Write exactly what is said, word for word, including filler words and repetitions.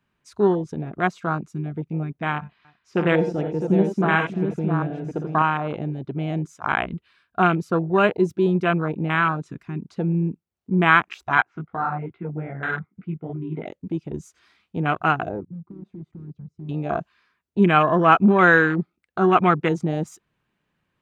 schools and at restaurants and everything like that. So there's like this mismatch between the supply and the demand side. Um, so what is being done right now to kind of to m- match that supply to where people need it? Because, you know, uh, grocery stores are seeing a, you know, a lot more, a lot more business